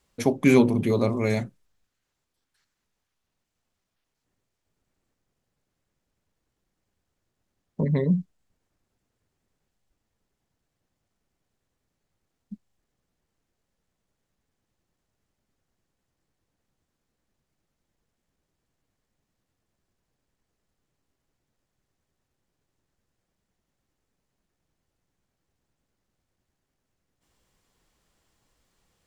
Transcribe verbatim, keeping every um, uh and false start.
Çok güzel olur diyorlar oraya. Hı hı.